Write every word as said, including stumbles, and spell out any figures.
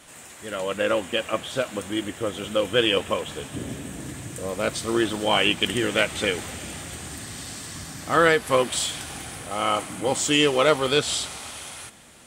you know, and they don't get upset with me because there's no video posted. Well, that's the reason why. You can hear that too. All right, folks. Uh, we'll see you whatever this